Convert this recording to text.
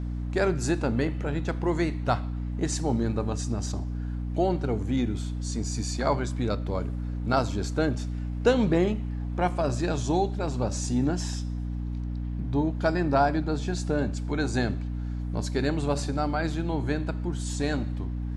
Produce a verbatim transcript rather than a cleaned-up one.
Quero dizer também para a gente aproveitar esse momento da vacinação contra o vírus sincicial respiratório nas gestantes, também para fazer as outras vacinas do calendário das gestantes. Por exemplo, nós queremos vacinar mais de noventa por cento